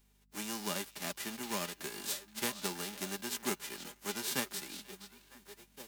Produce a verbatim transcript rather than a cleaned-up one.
Real-life captioned eroticas. Check the link in the description for the sexy.